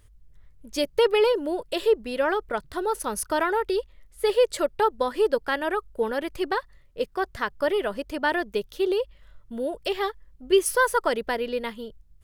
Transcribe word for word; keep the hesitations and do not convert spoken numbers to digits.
ଯେତେବେଳେ ମୁଁ ଏହି ବିରଳ ପ୍ରଥମ ସଂସ୍କରଣଟି ସେହି ଛୋଟ ବହି ଦୋକାନର କୋଣରେ ଥିବା ଏକ ଥାକରେ ରହିଥିବାର ଦେଖିଲି, ମୁଁ ଏହା ବିଶ୍ୱାସ କରିପାରିଲି ନାହିଁ।